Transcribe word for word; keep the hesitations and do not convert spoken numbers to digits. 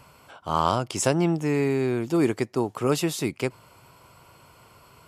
아, 기사님들도 이렇게 또 그러실 수 있겠